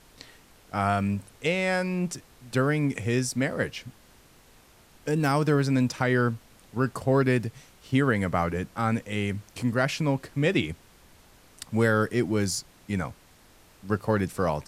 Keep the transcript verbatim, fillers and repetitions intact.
um, and during his marriage. And now there was an entire recorded hearing about it on a congressional committee where it was, you know, recorded for all